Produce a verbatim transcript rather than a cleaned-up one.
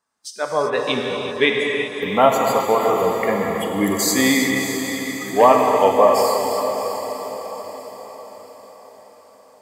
Step out the input. Wait. The NASA supporters and Kenyans will see one of us.